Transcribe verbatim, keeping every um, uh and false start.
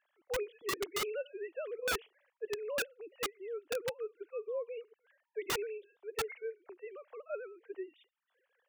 Und wir bewegen natürlich damit euch mit den neuesten Tech-News der Woche zu versorgen. Beginnend mit dem schönsten Thema von allem für dich.